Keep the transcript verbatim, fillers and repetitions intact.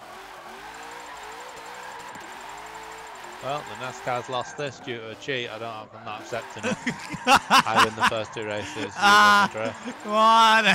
Well, the NASCAR's lost this due to a cheat. I don't. I'm not accepting it. I win the first two races. Ah, come on.